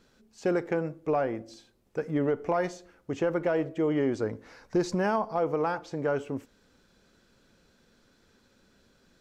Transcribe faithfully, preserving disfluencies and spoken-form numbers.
silicone blades that you replace whichever gauge you're using. This now overlaps and goes from